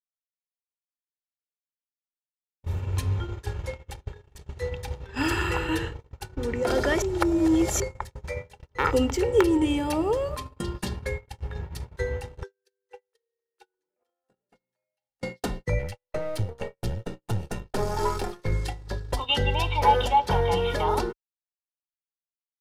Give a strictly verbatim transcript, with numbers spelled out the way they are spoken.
우리 아가씨 공주님이네요. 고객님의 전화기가 꺼져 있어